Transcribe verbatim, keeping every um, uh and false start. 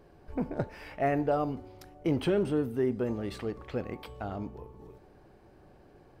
And um, in terms of the Beenleigh Sleep Clinic, um,